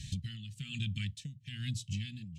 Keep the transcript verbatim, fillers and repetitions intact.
apparently founded by two parents, Jen and